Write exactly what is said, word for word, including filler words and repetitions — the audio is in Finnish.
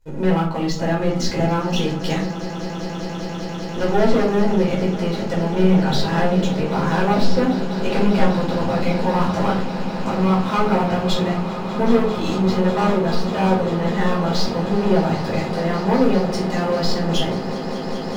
melankolista ja mietiskelevää musiikkia. No vuosia myöhemmin etittiin sitten mun miehen kanssa häihin sopivaa häälarssia, eikä mikään tuntunut oikein kohahtavan. On hankala tämmöiselle musiikki-ihmiselle valita se täydellinen häälarssi, kun hyviä vaihtoehtoja on monia, mutta sitten haluaisi semmoisen